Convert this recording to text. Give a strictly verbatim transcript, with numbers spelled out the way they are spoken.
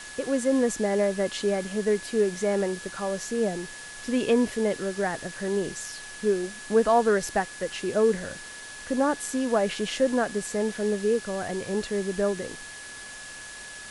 It was in this manner that she had hitherto examined the Colosseum, to the infinite regret of her niece, who, with all the respect that she owed her, could not see why she should not descend from the vehicle and enter the building.